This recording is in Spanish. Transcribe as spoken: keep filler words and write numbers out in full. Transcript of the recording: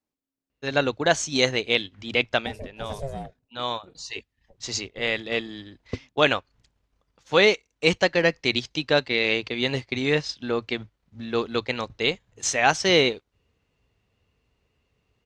De la locura sí es de él, Ese, directamente, ese no, es de él. no, sí, sí, sí, el, el, bueno, fue esta característica que, que bien describes lo que, lo, lo que noté, se hace